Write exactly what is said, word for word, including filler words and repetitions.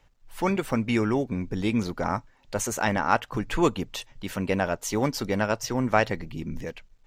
Funde von Biologen belegen sogar, dass es eine Art Kultur gibt, die von Generation zu Generation weitergegeben wird.